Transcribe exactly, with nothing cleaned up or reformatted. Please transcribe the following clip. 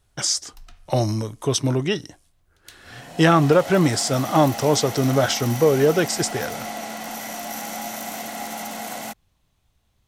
om kosmologi. I andra premissen antas att universum började existera.